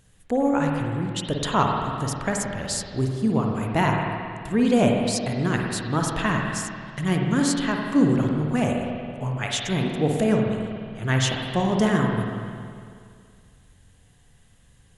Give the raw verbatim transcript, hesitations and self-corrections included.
Before I can reach the top of this precipice with you on my back, three days and nights must pass, and I must have food on the way, or my strength will fail me, and I shall fall down